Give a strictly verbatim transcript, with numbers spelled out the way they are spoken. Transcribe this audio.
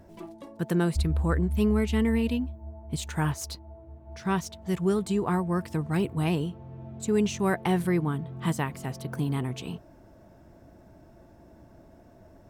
But the most important thing we're generating is trust. Trust that we'll do our work the right way to ensure everyone has access to clean energy.